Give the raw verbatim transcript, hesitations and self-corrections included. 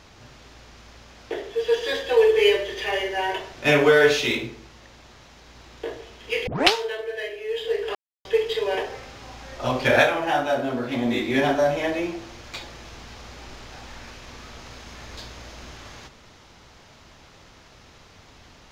His assistant would be able to tell you that. And where is she? You can call the number that you usually call to speak to her. Okay, I don't have that number handy. Do you have that handy?